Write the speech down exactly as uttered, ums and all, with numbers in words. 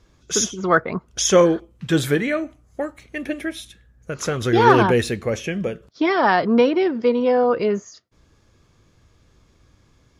This is working. So does video work in Pinterest? That sounds like yeah. a really basic question, but... Yeah, native video is